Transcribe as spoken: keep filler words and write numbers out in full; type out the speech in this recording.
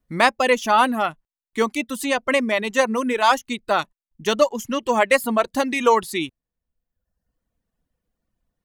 ਮੈਂ ਪਰੇਸ਼ਾਨ ਹਾਂ ਕਿਉਂਕਿ ਤੁਸੀਂ ਆਪਣੇ ਮੈਨੇਜਰ ਨੂੰ ਨਿਰਾਸ਼ ਕੀਤਾ ਜਦੋਂ ਉਸਨੂੰ ਤੁਹਾਡੇ ਸਮਰਥਨ ਦੀ ਲੋੜ ਸੀ।